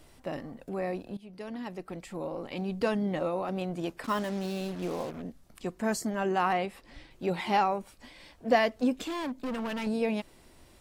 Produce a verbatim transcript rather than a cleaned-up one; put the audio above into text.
where you don't have the control and you don't know, I mean, the economy, your your personal life, your health, that you can't, you know, when I hear